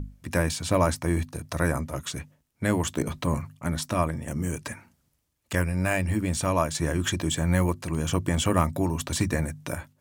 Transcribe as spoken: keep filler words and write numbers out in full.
pitäessä salaista yhteyttä rajan taakse neuvostojohtoon aina Stalinia myöten. Käyden näin hyvin salaisia yksityisiä neuvotteluja sopien sodan kulusta siten, että